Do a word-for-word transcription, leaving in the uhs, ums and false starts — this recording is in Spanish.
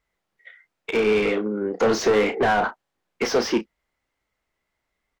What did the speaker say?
Eh, entonces, nada, eso sí.